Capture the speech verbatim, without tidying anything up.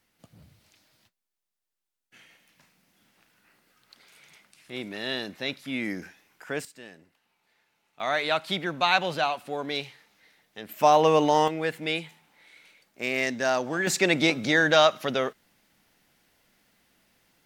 Amen. Thank you, Kristen. All right, y'all keep your Bibles out for me and follow along with me. And uh, we're just going to get geared up for the